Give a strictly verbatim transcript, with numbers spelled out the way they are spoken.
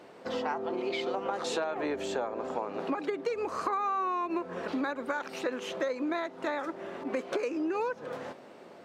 עכשיו אני שלמה. עכשיו אי אפשר, נכון. מודדים חום, מרווח של שתי מטר, בכנות.